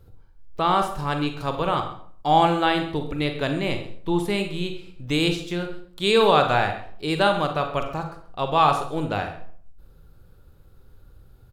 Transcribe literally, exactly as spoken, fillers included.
तां स्थानी खबरां ऑनलाइन तुप्पने कन्नै तुसें गी देश च केह् होआ दा ऐ एह्‌दा मता परतक्ख अभास होंदा ऐ।